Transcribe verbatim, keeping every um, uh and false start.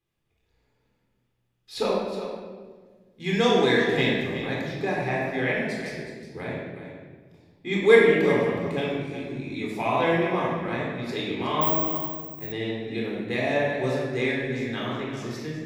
So, you know where it came from, right? 'Cause you gotta have your ancestors, right? You where did it come from? It come y y your father and your mom, right? You say your mom, and then, you know, your dad wasn't there because you're non-existent?